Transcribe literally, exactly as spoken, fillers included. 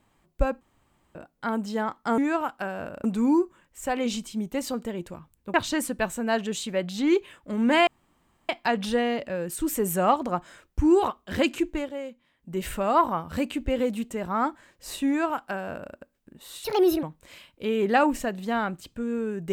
peuple euh, indien impur, euh, hindou, sa légitimité sur le territoire. Donc, pour chercher ce personnage de Shivaji, on met Ajay euh, sous ses ordres pour récupérer des forts, récupérer du terrain sur, euh, sur les musulmans. Et là où ça devient un petit peu